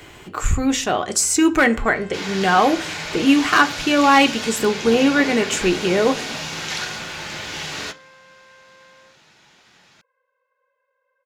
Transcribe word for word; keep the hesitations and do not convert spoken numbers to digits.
Crucial. It's super important that you know that you have P O I, because the way we're going to treat you